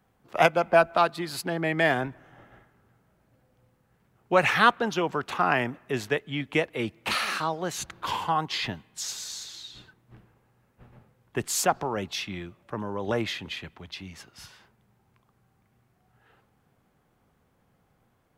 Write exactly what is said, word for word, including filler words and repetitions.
If I have that bad thought, in Jesus' name, amen. What happens over time is that you get a calloused conscience that separates you from a relationship with Jesus.